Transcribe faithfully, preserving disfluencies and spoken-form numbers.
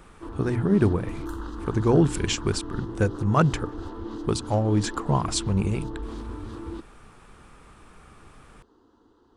So they hurried away, for the goldfish whispered that the mud turtle was always cross when he ate.